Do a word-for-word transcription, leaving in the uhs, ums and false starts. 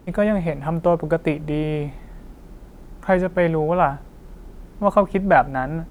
นี่ก็ยังเห็นทำตัวปกติดีใครจะไปรู้ล่ะว่าเขาคิดแบบนั้น